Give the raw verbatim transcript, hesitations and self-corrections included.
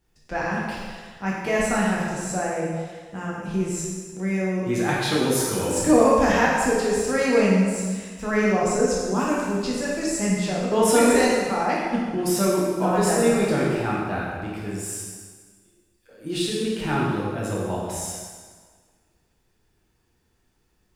back. I guess I have to say um, his real... His actual score. Score, perhaps, which is three wins, three losses, one of which is a Fusencho. Well, so, well, so obviously we don't count that because you should be counted as a loss.